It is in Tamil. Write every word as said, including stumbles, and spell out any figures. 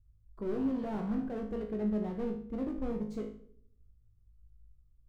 கோயில்ல அம்மன் கழுத்துல கிடந்த நகை திருடு போயிடுச்சு.